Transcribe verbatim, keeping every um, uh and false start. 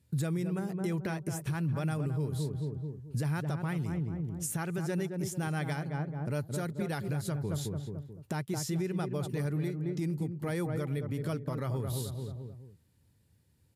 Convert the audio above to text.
जमिनमा एउटा स्थान बनाउनुहोस् जहाँ तपाईले सार्वजनिक स्नानागार र चर्पी राख्न सकोस् ताकि शिविरमा बस्नेहरूले तिनको प्रयोग गर्ने विकल्प रहोस्।